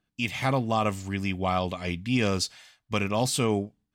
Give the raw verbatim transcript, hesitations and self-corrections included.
it had a lot of really wild ideas, but it also